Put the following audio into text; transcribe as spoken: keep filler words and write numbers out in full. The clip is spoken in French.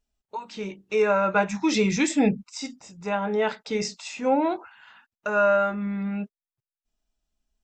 Ok. Et euh, bah du coup j'ai juste une petite dernière question. Euh,